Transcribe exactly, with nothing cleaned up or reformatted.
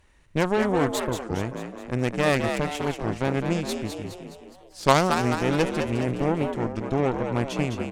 Every word spoke right, and the gag effectually prevented me speaking. Silently they lifted me and bore me toward the door of my chamber.